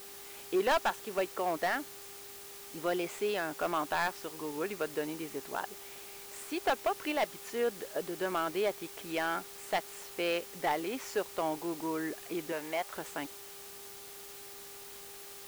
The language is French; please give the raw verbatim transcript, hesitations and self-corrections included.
Et là, parce qu'il va être content, il va laisser un commentaire sur Google, il va te donner des étoiles. Si tu n'as pas pris l'habitude de demander à tes clients satisfaits d'aller sur ton Google et de mettre cinq